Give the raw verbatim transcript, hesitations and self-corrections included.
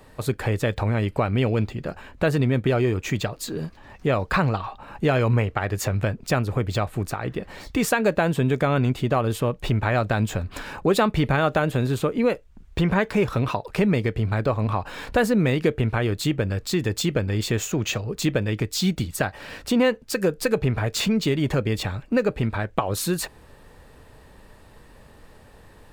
是可以在同样一罐没有问题的，但是里面不要又有去角质，要有抗老，要有美白的成分，这样子会比较复杂一点。第三个单纯，就刚刚您提到的说品牌要单纯，我想品牌要单纯是说，因为品牌可以很好，可以每个品牌都很好，但是每一个品牌有基本的自己的基本的一些诉求，基本的一个基底在。今天这个这个品牌清洁力特别强，那个品牌保湿